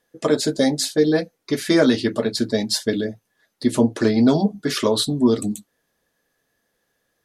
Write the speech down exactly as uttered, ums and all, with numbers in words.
Präzedenzfälle gefährliche Präzedenzfälle, die vom Plenum beschlossen wurden.